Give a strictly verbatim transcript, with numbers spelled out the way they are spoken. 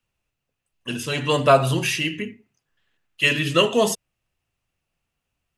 Eles são implantados um chip que eles não conseguem